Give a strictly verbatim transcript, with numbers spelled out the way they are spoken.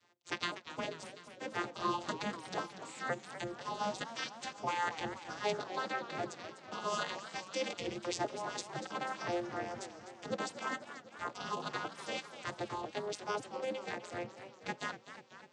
eighty percent launch on our high-end brands. And the best part, alcohol, safe, ethical, and responsible manufacturing.